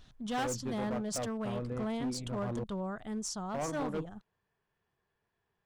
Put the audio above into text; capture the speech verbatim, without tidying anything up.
Just then Mister Waite glanced toward the door and saw Sylvia.